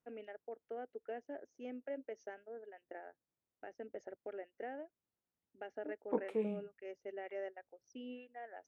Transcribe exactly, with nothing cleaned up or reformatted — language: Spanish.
caminar por toda tu casa, siempre empezando desde la entrada. Vas a empezar por la entrada, vas a recorrer todo Ok. lo que es el área de la cocina, la